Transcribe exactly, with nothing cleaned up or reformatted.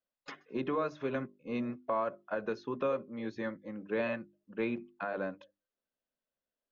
It was filmed in part at the Souther Museum in Grand Island.